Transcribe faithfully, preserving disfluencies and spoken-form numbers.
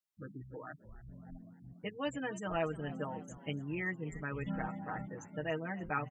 before. It wasn't until I was an adult and years into my witchcraft practice that I learned about